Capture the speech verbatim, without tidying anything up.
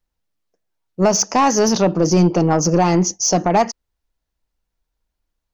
Les cases representen els grans separats